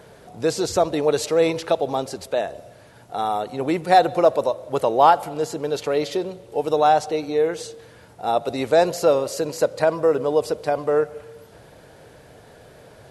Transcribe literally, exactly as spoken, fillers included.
This is something, what a strange couple months it's been. Uh, you know, we've had to put up with a, with a lot from this administration over the last eight years, uh, but the events of since September, the middle of September,